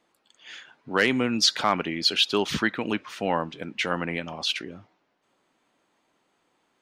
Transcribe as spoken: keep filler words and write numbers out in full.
Raimund's comedies are still frequently performed in Germany and Austria.